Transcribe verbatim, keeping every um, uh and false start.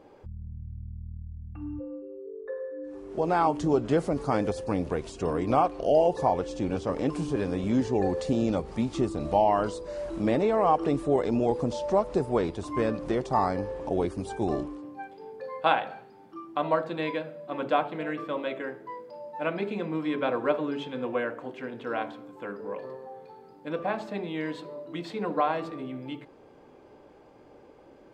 Well, now to a different kind of spring break story. Not all college students are interested in the usual routine of beaches and bars. Many are opting for a more constructive way to spend their time away from school. Hi, I'm Mark Denega. I'm a documentary filmmaker, and I'm making a movie about a revolution in the way our culture interacts with the third world. In the past ten years, we've seen a rise in a unique